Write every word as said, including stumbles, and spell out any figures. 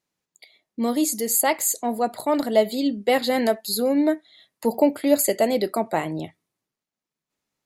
Maurice de Saxe envoie prendre la ville Bergen op Zoom pour conclure cette année de campagne.